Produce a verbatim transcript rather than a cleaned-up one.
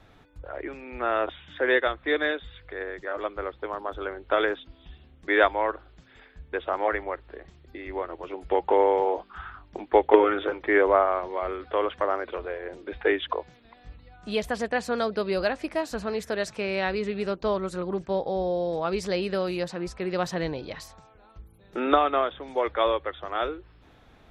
hay una serie de canciones que, que hablan de los temas más elementales, vida, amor, desamor y muerte. Y bueno, pues un poco un poco en ese sentido va, va todos los parámetros de, de este disco. ¿Y estas letras son autobiográficas o son historias que habéis vivido todos los del grupo o habéis leído y os habéis querido basar en ellas? No, no, es un volcado personal.